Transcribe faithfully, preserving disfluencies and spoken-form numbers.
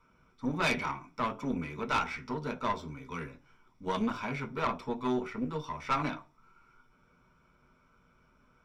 从外长到驻美国大使都在告诉美国人，我们还是不要脱钩，什么都好商量。